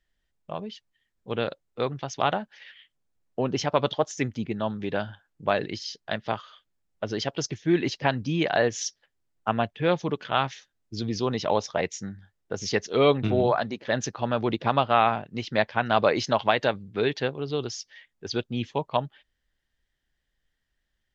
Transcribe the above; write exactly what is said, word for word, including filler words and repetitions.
glaube ich. Oder irgendwas war da. Und ich habe aber trotzdem die genommen wieder, weil ich einfach, also ich habe das Gefühl, ich kann die als Amateurfotograf sowieso nicht ausreizen, dass ich jetzt irgendwo Mhm. an die Grenze komme, wo die Kamera nicht mehr kann, aber ich noch weiter wollte oder so. Das, das wird nie vorkommen.